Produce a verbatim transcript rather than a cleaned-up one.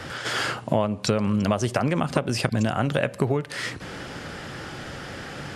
Und ähm, was ich dann gemacht habe, ist, ich habe mir eine andere App geholt.